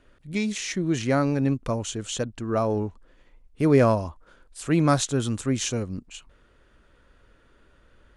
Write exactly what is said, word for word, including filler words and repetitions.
Guiche, who was young and impulsive, said to Raoul, "Here we are, three masters and three servants.